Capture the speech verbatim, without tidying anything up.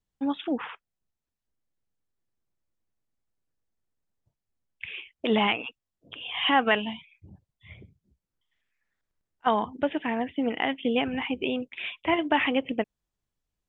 مصروف. لا، هبل. اه، بصرف على نفسي من الألف للياء من ناحية ايه؟ تعرف بقى حاجات البنات